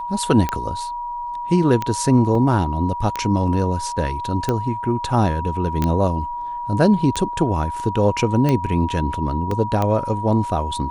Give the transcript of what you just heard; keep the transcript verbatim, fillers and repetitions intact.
As for Nicholas, he lived a single man on the patrimonial estate until he grew tired of living alone, and then he took to wife the daughter of a neighbouring gentleman with a dower of one thousand